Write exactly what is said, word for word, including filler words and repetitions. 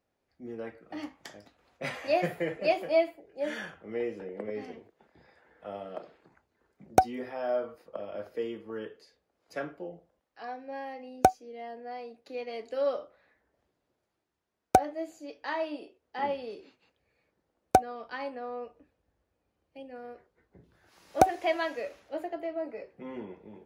Me like. Yes, yes, yes, yes. Amazing, amazing. Uh, do you have uh, a favorite temple? あまり知らないけれど、私、I, I know, I know, I know. 大阪天満宮、大阪天満宮。うんうん。